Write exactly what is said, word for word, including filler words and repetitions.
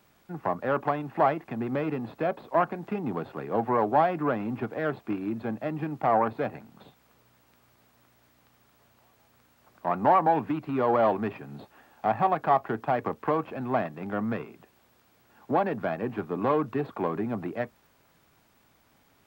from airplane flight can be made in steps or continuously over a wide range of airspeeds and engine power settings. On normal V T O L missions, a helicopter-type approach and landing are made. One advantage of the low disc loading of the X